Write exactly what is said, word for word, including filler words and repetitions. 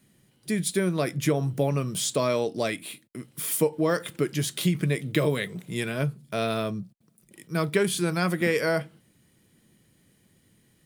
Dude's doing like John Bonham style like footwork, but just keeping it going, you know? Um, now Ghost of the Navigator.